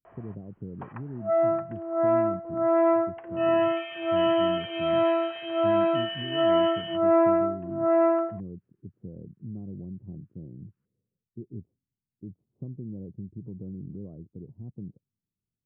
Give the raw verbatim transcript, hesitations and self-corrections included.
put it out there, but really just going into discovery, you know, it's it's a not a one-time thing. It, it's it's something that I think people don't even realize, but it happens